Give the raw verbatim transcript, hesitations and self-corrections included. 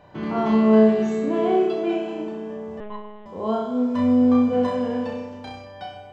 always make me wonder.